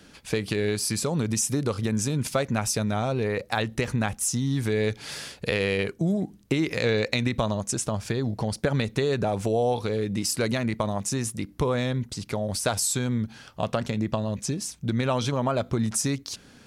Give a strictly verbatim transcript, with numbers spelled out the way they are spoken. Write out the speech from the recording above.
Fait que c'est ça, on a décidé d'organiser une fête nationale euh, alternative euh, euh, où, et euh, indépendantiste en fait, où qu'on se permettait d'avoir euh, des slogans indépendantistes, des poèmes, puis qu'on s'assume en tant qu'indépendantiste, de mélanger vraiment la politique